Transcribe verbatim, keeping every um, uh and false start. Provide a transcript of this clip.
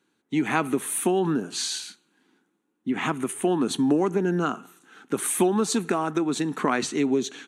You have the fullness. You have the fullness, more than enough. The fullness of God that was in Christ, it was